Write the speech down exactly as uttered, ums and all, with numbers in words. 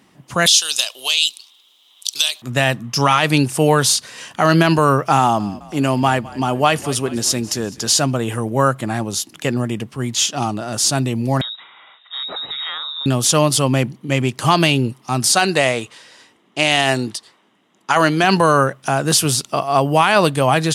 pressure, that weight, that that driving force. I remember, um, you know, my, my wife was witnessing to, to somebody her work, and I was getting ready to preach on a Sunday morning. You know, so-and-so may, may be coming on Sunday, and I remember uh, this was a, a while ago. I just